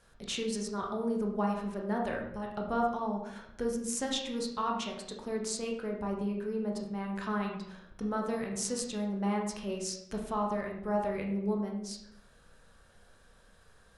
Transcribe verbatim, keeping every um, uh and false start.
It chooses not only the wife of another, but above all, those incestuous objects declared sacred by the agreement of mankind, the mother and sister in the man's case, the father and brother in the woman's.